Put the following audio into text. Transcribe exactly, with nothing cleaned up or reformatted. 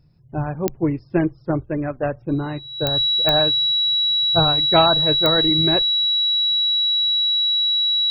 I hope we sense something of that tonight, that as uh, God has already met